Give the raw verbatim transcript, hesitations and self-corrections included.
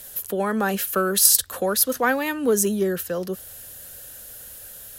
For my first course with Y WAM was a year filled with